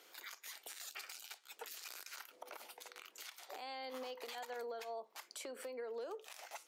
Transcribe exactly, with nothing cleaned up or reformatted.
And make another little two finger loop.